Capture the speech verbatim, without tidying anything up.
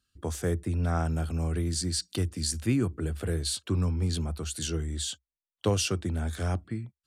Υποθέτει να αναγνωρίζεις και τις δύο πλευρές του νομίσματος της ζωής, τόσο την αγάπη